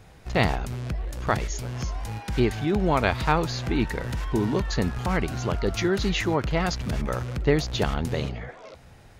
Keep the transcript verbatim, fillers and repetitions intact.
Tab. Priceless. If you want a house speaker who looks in parties like a Jersey Shore cast member, there's John Boehner.